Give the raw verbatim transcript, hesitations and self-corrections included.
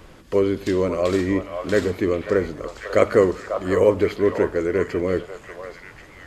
pozitivan, ali i negativan predznak. Kakav je ovdje slučaj kada je reč o moje